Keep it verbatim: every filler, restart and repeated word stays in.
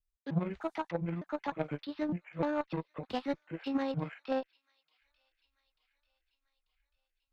埋めること、埋めること、傷む、輪を削ってしまいまして、